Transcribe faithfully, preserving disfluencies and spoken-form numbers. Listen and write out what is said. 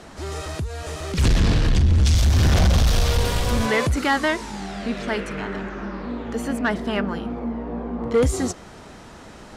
We live together, we play together. This is my family. This is